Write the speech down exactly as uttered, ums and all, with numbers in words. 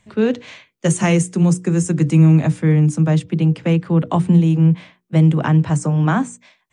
wird. Das heißt, du musst gewisse Bedingungen erfüllen, zum Beispiel den Quellcode offenlegen, wenn du Anpassungen machst.